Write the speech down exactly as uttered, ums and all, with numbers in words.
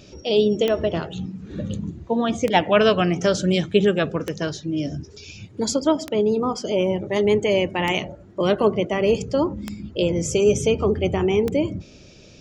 e interoperable. ¿Cómo es el acuerdo con Estados Unidos? ¿Qué es lo que aporta Estados Unidos? Nosotros venimos eh, realmente para poder concretar esto, el C D C concretamente,